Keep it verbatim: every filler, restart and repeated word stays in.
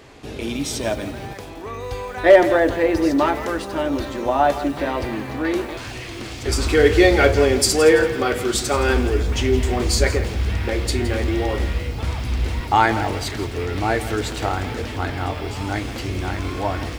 eighty-seven. Hey, I'm Brad Paisley. My first time was July two thousand three. This is Kerry King. I play in Slayer. My first time was June twenty-second, nineteen ninety-one. I'm Alice Cooper, and my first time at Pine Knob was nineteen ninety-one.